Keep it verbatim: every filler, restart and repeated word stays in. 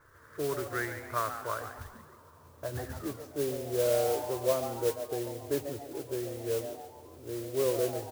four degree pathway, and it's, it's the uh, the one that the business, the uh, the World Energy